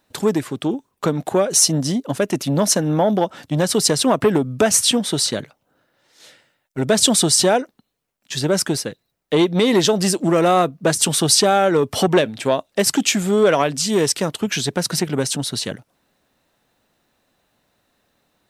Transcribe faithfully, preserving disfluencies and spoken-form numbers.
trouvé des photos comme quoi Cindy, en fait, est une ancienne membre d'une association appelée le Bastion Social. Le Bastion Social, je ne sais pas ce que c'est. Et, mais les gens disent, oulala, Bastion Social, problème, tu vois. Est-ce que tu veux... Alors elle dit, est-ce qu'il y a un truc, je ne sais pas ce que c'est que le Bastion Social.